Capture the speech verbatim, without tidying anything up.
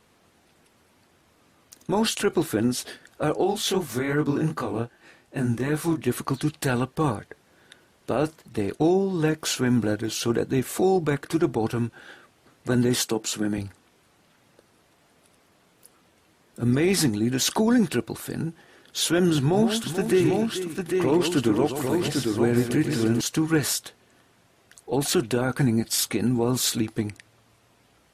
Most triple fins are also variable in color and therefore difficult to tell apart, but they all lack swim bladders so that they fall back to the bottom when they stop swimming. Amazingly, the schooling triple fin swims most, most, of, the day, most of the day close to the rock face where it returns to rest, also darkening its skin while sleeping.